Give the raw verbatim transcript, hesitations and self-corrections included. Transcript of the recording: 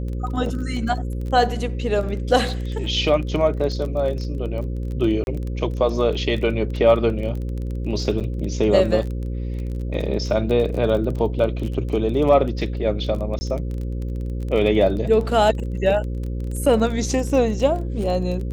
Amacımız inan sadece piramitler. Şu an tüm arkadaşlarımın aynısını dönüyorum, duyuyorum. Çok fazla şey dönüyor, P R dönüyor Mısır'ın Instagram'da. Evet. Ee, sende herhalde popüler kültür köleliği var bir tık, yanlış anlamazsam. Öyle geldi. Yok hayır ya. Sana bir şey söyleyeceğim. Yani